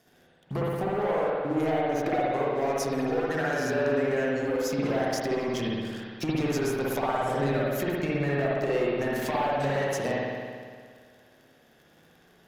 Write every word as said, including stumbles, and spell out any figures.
Before we have this guy, Burt Watson, who organizes everything at U F C Backstage, and he gives us the five minute, fifteen minute update, then five minutes, and